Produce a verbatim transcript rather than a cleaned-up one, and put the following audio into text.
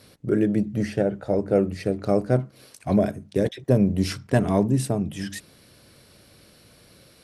Böyle bir düşer kalkar düşer kalkar. Ama gerçekten düşükten aldıysan düşük